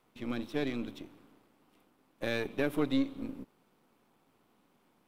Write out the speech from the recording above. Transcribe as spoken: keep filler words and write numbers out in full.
humanitarian duty. Uh, therefore, the